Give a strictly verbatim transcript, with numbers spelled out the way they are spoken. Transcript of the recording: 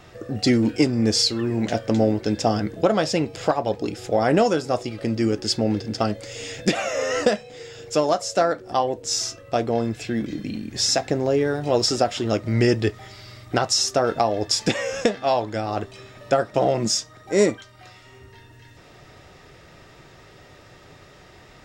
do in this room at the moment in time. What am I saying probably for? I know there's nothing you can do at this moment in time. So let's start out by going through the second layer. Well, this is actually like mid, not start out. Oh god. Dark Bones. Eh.